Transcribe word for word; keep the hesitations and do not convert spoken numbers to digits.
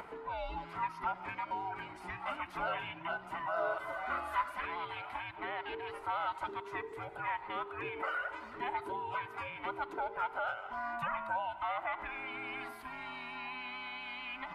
Oh, dressed up in a morning suit and trying not to laugh. Sexy Kate man in his car took a trip to Gretna Green. There has always been a photographer during all the happy scene.